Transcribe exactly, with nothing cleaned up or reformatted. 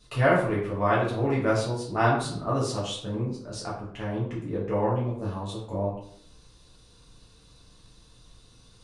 carefully provided holy vessels, lamps, and other such things as appertain to the adorning of the house of God.